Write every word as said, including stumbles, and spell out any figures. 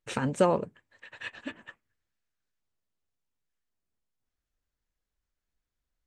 烦躁了。